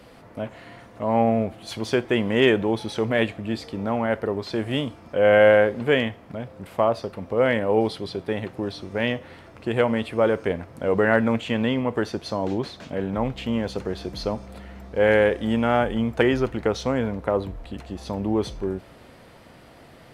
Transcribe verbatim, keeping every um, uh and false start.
né? Então, se você tem medo ou se o seu médico disse que não é para você vir, é, venha, né? Faça a campanha, ou se você tem recurso, venha, porque realmente vale a pena. É, o Bernardo não tinha nenhuma percepção à luz, né? Ele não tinha essa percepção, é, e na, em três aplicações, no caso que, que são duas por